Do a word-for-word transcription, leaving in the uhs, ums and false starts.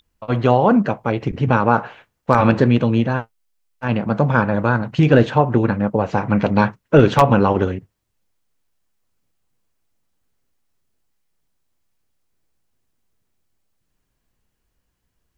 เราย้อนกลับไปถึงที่มาว่ากว่ามันจะมีตรงนี้ได้ได้เนี่ยมันต้องผ่านอะไรบ้างพี่ก็เลยชอบดูหนังแนวประวัติศาสตร์เหมือนกันนะเออชอบเหมือนเราเลย